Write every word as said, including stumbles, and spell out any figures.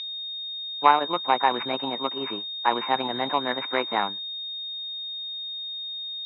While it looked like I was making it look easy, I was having a mental nervous breakdown.